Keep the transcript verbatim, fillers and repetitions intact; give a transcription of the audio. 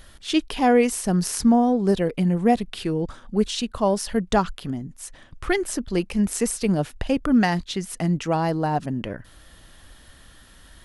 She carries some small litter in a reticule which she calls her documents, principally consisting of paper matches and dry lavender.